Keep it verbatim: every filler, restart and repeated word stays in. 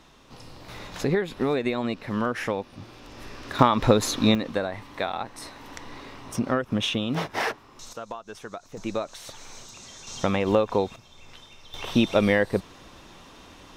So here's really the only commercial compost unit that I've got. It's an Earth Machine. So I bought this for about fifty bucks from a local Keep America